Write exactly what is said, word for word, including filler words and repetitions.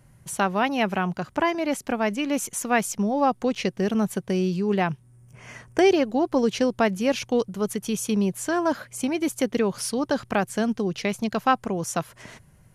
Голосования в рамках праймерис проводились с восьмого по четырнадцатое июля. Терри Го получил поддержку двадцать семь целых семьдесят три сотых процента участников опросов.